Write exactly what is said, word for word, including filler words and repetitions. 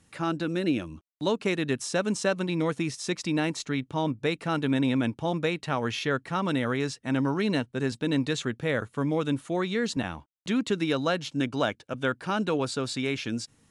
Condominium. Located at seven seventy Northeast sixty-ninth Street, Palm Bay Condominium and Palm Bay Towers share common areas and a marina that has been in disrepair for more than four years now. Due to the alleged neglect of their condo associations,